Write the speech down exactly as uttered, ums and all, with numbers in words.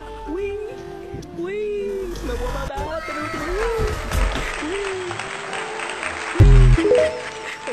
Wih, wih, semua mata, terus, wih, wih.